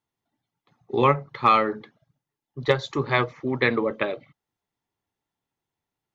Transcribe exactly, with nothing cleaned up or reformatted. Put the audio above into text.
Worked hard just to have food and water.